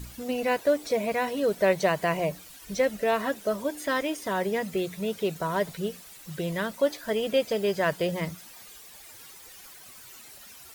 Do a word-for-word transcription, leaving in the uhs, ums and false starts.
मेरा तो चेहरा ही उतर जाता है जब ग्राहक बहुत सारी साड़ियाँ देखने के बाद भी बिना कुछ खरीदे चले जाते हैं।